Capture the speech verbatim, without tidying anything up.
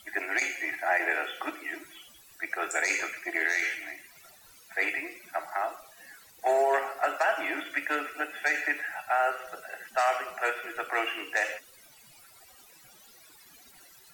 You can read this either as good news, because the rate of deterioration is fading somehow, or as bad news, because, let's face it, as a starving person is approaching death.